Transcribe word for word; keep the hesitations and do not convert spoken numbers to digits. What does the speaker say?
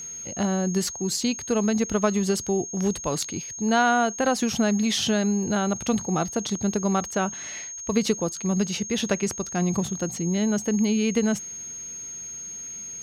dyskusji, którą będzie prowadził zespół Wód Polskich. Na, teraz już najbliższym, na, na początku marca, czyli piątego marca w powiecie kłodzkim odbędzie się pierwsze takie spotkanie konsultacyjne. Następnie jedenastego